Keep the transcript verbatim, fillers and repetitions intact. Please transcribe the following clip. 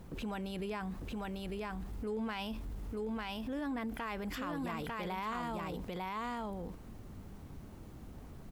พิมพ์วันนี้หรือยังพิมพ์วันนี้หรือยังรู้ไหมรู้ไหมเรื่องนั้นกลายเป็นข่าวใหญ่ไปแล้วใหญ่ไปแล้ว